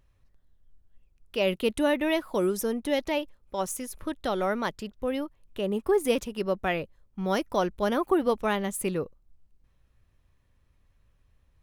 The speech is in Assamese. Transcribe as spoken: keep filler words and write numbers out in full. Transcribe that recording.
কেৰ্কেটুৱাৰ দৰে সৰু জন্তু এটাই পঁচিছ ফুট তলৰ মাটিত পৰিও কেনেকৈ জীয়াই থাকিব পাৰে মই কল্পনাও কৰিব পৰা নাছিলোঁ।